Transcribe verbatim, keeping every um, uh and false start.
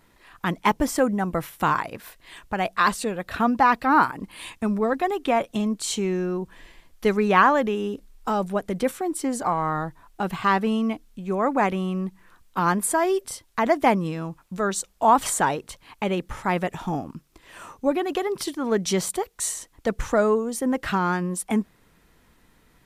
on episode number five. But I asked her to come back on, and we're going to get into the reality of what the differences are of having your wedding on-site at a venue versus off-site at a private home. We're going to get into the logistics, the pros and the cons, and